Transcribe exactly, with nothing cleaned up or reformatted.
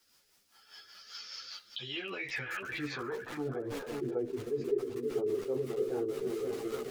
A year later, producer Rick Campbell invited Brisket to meet on the film for Dan.